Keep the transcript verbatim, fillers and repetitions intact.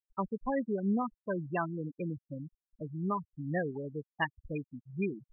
I suppose you are not so young and innocent as not to know where this fact places you.